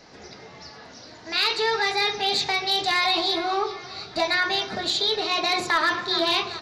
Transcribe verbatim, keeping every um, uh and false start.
मैं जो गजल पेश करने जा रही हूँ जनाबे खुर्शीद हैदर साहब की है।